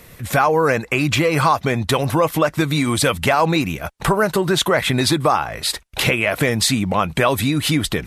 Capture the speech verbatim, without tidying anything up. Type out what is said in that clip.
Fowler and A J Hoffman don't reflect the views of Gal Media. Parental discretion is advised. K F N C Mont Bellevue, Houston.